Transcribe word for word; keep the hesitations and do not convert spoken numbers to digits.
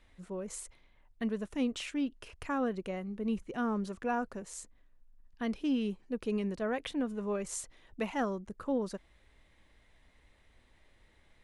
voice, and with a faint shriek cowered again beneath the arms of Glaucus. And he, looking in the direction of the voice, beheld the cause of